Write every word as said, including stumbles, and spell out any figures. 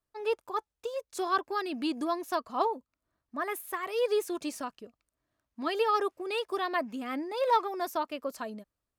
सङ्गीत कति चर्को अनि विध्वंसक हौ। मलाई साह्रै रिस उठिसक्यो। मैले अरू कुनै कुरामा ध्यान नै लगाउन सकेको छैन।